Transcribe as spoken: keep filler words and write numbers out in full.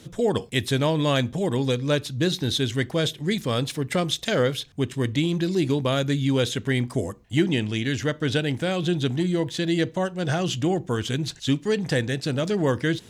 Portal. It's an online portal that lets businesses request refunds for Trump's tariffs, which were deemed illegal by the U S Supreme Court. Union leaders representing thousands of New York City apartment house door persons, superintendents, and other workers